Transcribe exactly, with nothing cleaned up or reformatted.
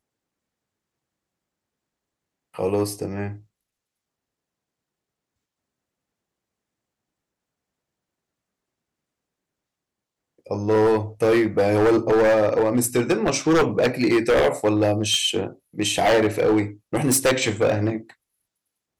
خلاص تمام. الله، طيب هو هو هو امستردام مشهورة بأكل ايه تعرف ولا مش مش عارف قوي؟ نروح نستكشف بقى هناك.